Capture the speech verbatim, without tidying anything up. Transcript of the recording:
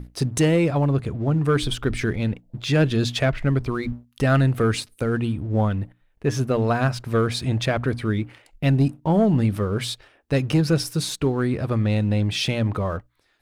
Today, I want to look at one verse of Scripture in Judges, chapter number three, down in verse thirty-one. This is the last verse in chapter three, and the only verse that gives us the story of a man named Shamgar.